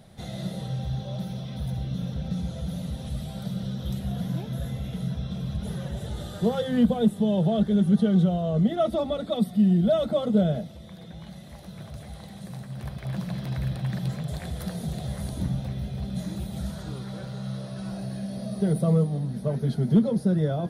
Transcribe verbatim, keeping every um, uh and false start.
No i Państwo, walkę ze zwycięża Mirosław Markowski, Leo Kordę. Tym samym zamknęliśmy drugą serię.